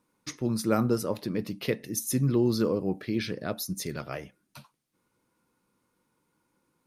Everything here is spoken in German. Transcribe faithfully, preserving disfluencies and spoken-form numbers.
Ursprungslandes auf dem Etikett ist sinnlose europäische Erbsenzählerei.